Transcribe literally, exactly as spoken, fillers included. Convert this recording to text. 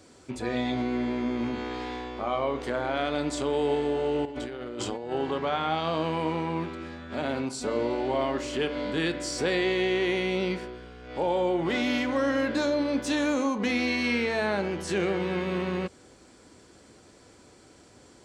How gallant soldiers hold about, and so our ship did save. Oh, we were doomed to be entombed.